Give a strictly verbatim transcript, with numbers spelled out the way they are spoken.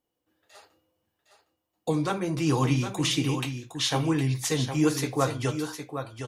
Hondamendi hori ikusirik, Samuel hiltzen bihotzekoak jota.